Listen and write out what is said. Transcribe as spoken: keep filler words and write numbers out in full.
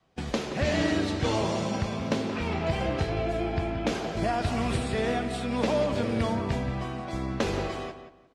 There's no sense in holding on.